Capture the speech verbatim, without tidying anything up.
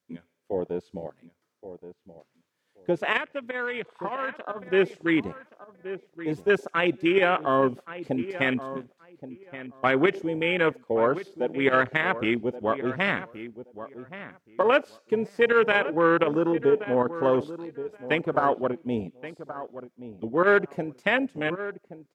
for this morning. For this morning. Because at the very heart of this reading is this idea of contentment, by which we mean, of course, that we are happy with what we have. But let's consider that word a little bit more closely. Think about what it means. The word contentment